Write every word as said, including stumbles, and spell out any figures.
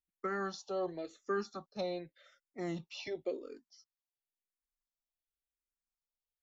barrister must first obtain a pupillage.